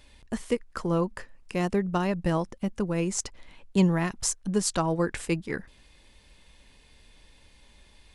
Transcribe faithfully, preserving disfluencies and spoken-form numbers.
A thick cloak, gathered by a belt at the waist, enwraps the stalwart figure.